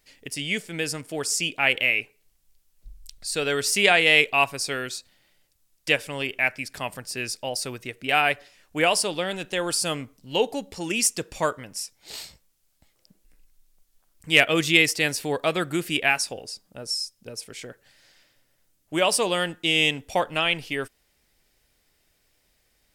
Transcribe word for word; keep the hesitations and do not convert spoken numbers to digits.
It's a euphemism for C I A. So there were C I A officers definitely at these conferences, also with the F B I. We also learned that there were some local police departments. Yeah, O G A stands for Other Goofy Assholes. That's that's for sure. We also learned in part nine here,